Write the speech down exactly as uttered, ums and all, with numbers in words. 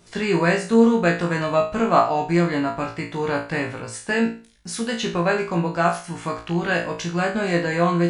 tri u es-duru, Beethovenova prva objavljena partitura te vrste. Sudeći po velikom bogatstvu fakture, očigledno je da je on već